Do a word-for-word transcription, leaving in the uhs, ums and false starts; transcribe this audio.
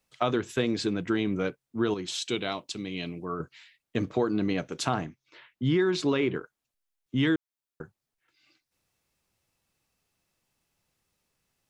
other things in the dream that really stood out to me and were important to me at the time. Years later, years later,